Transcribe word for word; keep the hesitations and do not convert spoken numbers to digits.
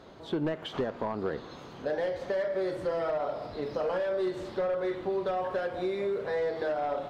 What's the next step, Andre? The next step is uh, if the lamb is going to be pulled off that ewe and uh,